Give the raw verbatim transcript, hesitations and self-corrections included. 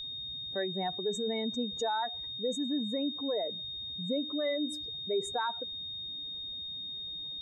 For example, this is an antique jar. This is a zinc lid. Zinc lids, they stop